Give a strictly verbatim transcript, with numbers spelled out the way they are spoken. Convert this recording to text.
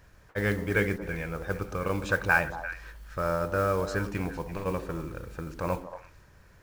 حاجة كبيرة جدا يعني. أنا بحب الطيران بشكل عام، فده وسيلتي المفضلة في ال- في التنقل.